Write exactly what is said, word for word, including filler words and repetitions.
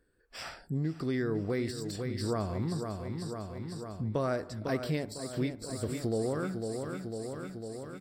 nuclear waste, waste drum, drum, drum, drum, but I can't sweep the floor. floor, floor, floor.